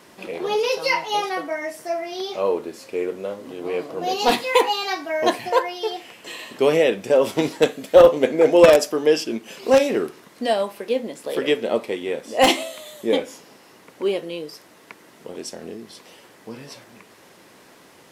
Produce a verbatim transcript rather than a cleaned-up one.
Caleb. When is your anniversary? Oh, does Caleb know? Do we have permission? When is your anniversary? Go ahead, tell them, tell them, and then we'll ask permission later. No, forgiveness later. Forgiveness. Okay, yes, yes. We have news. What is our news? What is our news?